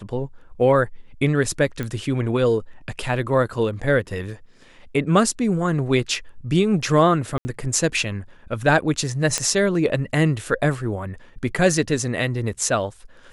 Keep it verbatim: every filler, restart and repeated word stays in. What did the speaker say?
irresistible, or, in respect of the human will, a categorical imperative, it must be one which, being drawn from the conception of that which is necessarily an end for everyone, because it is an end in itself,